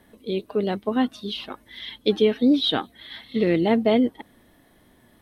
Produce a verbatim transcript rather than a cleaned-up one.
et collaboratif et dirige le label